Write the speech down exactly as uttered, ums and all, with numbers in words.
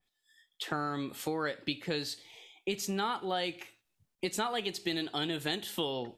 term for it, because it's not like it's not like it's been an uneventful